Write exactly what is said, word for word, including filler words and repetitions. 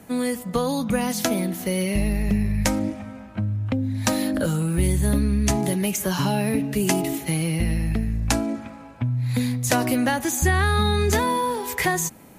With bold brass fanfare, a rhythm that makes the heart beat fair. Talking about the sound of cuss.